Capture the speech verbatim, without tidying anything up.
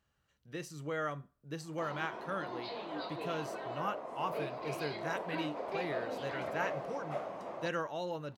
This is where I'm this is where I'm at currently, because not often is there that many players that are that important that are all on the